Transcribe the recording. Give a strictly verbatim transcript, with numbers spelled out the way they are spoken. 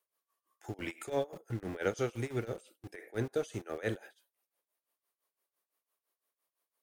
Publicó numerosos libros de cuentos y novelas.